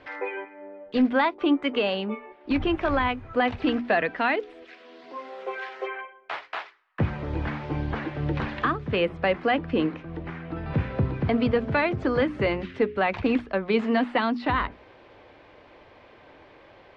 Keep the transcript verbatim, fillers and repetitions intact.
In Blackpink the game, you can collect Blackpink photo cards, outfits by Blackpink, and be the first to listen to Blackpink's original soundtrack.